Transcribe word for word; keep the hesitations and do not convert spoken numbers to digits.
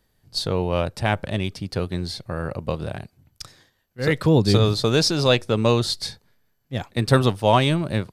So uh, tap N A T tokens are above that. Very so, cool, dude. So, so this is like the most, yeah, in terms of volume, if